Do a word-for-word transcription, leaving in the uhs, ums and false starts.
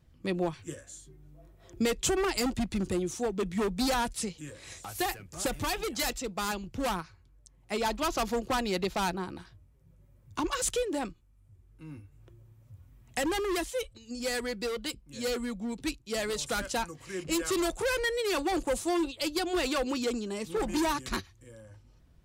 Meboa. Yes. Me tuma M P P mpanyifo be bi obi ate. Se se private jet ba mpo a e ya adwa safo nkwa na ye defa na na. I'm asking them. Mm. And then you see ye rebuild it, ye regroup it, ye restructure. Into no kura na ni ye won krofo eye mo eye omo ye nyina so obi aka.